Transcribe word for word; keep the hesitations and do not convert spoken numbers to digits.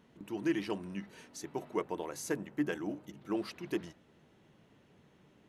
tourner les jambes nues. C'est pourquoi pendant la scène du pédalo, il plonge tout habillé.